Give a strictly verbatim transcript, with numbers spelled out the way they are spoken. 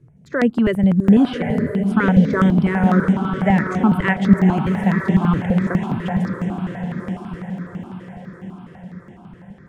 strike you as an admission from John Dowd that Trump's actions might in fact be not obstruction of justice?